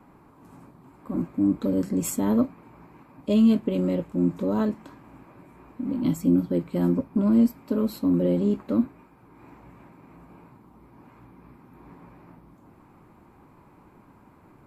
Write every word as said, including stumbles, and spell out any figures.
con punto deslizado en el primer punto alto. Bien, así nos va a ir quedando nuestro sombrerito.